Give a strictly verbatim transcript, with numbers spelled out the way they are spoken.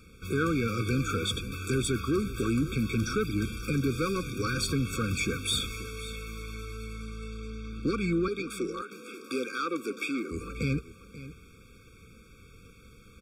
Area of interest. There's a group where you can contribute and develop lasting friendships. What are you waiting for? Get out of the pew and